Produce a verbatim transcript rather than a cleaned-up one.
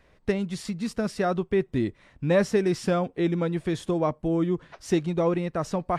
tem de se distanciar do P T. Nessa eleição, ele manifestou o apoio seguindo a orientação partidária